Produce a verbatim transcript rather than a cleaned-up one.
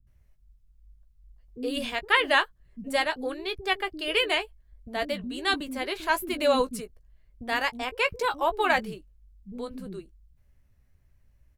এই হ্যাকাররা যারা অন্যের টাকা কেড়ে নেয় তাদের বিনা বিচারে শাস্তি দেওয়া উচিত। তারা এক একটা অপরাধী। বন্ধু দুই